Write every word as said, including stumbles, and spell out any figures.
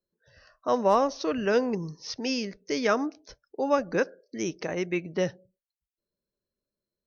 Han var så løgn, smilte jamt og var godt lika i bygde.